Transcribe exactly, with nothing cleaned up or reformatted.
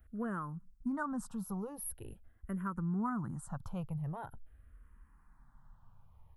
Well, you know Mister Zalewski and how the Morleys have taken him up.